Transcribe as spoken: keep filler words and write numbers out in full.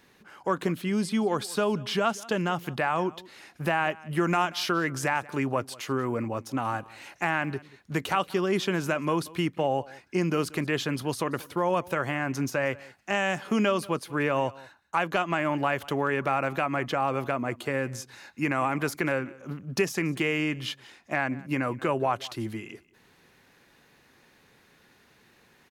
or confuse you or sow just enough doubt that you're not sure exactly what's true and what's not. And the calculation is that most people in those conditions will sort of throw up their hands and say, eh, who knows what's real? I've got my own life to worry about. I've got my job. I've got my kids. You know, I'm just going to disengage and, you know, go watch T V.